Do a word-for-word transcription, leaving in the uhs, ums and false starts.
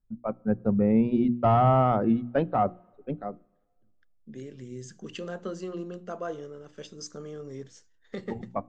patinete também e tá, e tá em casa. Tá em casa. Beleza. Curtiu o Natanzinho Lima em Itabaiana, na festa dos caminhoneiros. Opa,